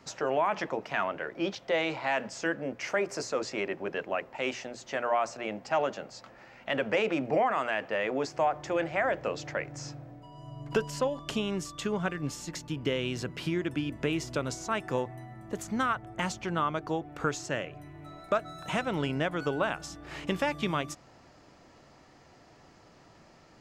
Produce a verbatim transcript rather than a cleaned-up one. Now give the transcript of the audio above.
Astrological calendar. Each day had certain traits associated with it, like patience, generosity, intelligence. And a baby born on that day was thought to inherit those traits. The Tzolk'in's two hundred sixty days appear to be based on a cycle that's not astronomical per se, but heavenly nevertheless. In fact, you might